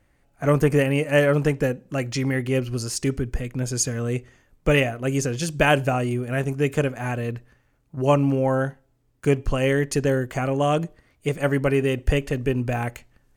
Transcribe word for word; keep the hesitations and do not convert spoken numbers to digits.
I don't think that any. I don't think that like Jahmyr Gibbs was a stupid pick necessarily. But yeah, like you said, it's just bad value, and I think they could have added one more good player to their catalog if everybody they had picked had been back